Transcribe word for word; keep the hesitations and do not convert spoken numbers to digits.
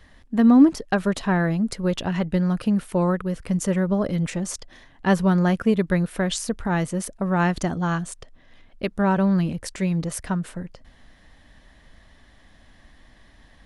The moment of retiring, to which I had been looking forward with considerable interest, as one likely to bring fresh surprises, arrived at last. It brought only extreme discomfort.